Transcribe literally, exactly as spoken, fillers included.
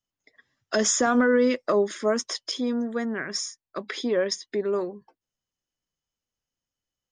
A summary of first team winners appears below.